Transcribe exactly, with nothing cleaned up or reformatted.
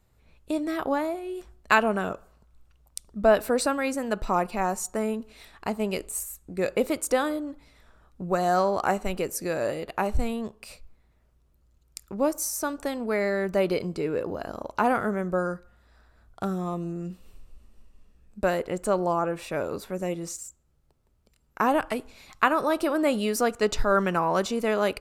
in that way. I don't know. But for some reason, the podcast thing, I think it's good. If it's done well, I think it's good. I think, what's something where they didn't do it well? I don't remember. Um, but it's a lot of shows where they just, I don't, I, I don't like it when they use like the terminology. They're like,